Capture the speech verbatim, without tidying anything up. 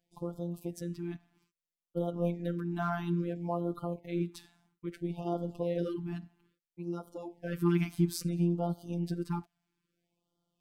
core thing fits into it. But on link number nine, we have Mario Kart eight, which we have and play a little bit. We left open. I feel like I keep sneaking back into the top.